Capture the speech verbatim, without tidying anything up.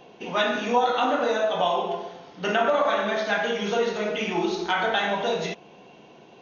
when you are unaware about the number of elements that the user is going to use at the time of the execution.